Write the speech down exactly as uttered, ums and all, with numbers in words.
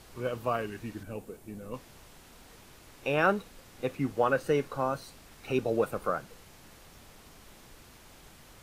that vibe if you can help it, you know? And, if you want to save costs, table with a friend.